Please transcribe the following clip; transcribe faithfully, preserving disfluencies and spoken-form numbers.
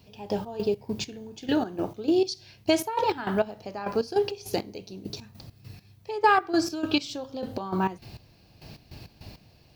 کده‌های کوچولو موچولو و نقلیش پسری همراه پدر بزرگش زندگی میکرد. پدر بزرگ شغل بامزه